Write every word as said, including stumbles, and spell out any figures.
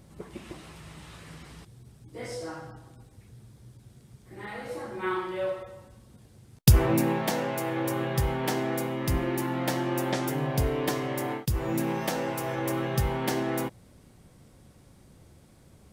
This stuff. Can I at least have Mountain Dew?